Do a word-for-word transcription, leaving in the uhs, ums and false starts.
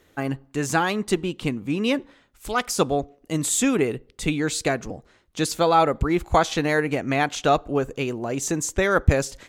designed to be convenient, flexible, and suited to your schedule. Just fill out a brief questionnaire to get matched up with a licensed therapist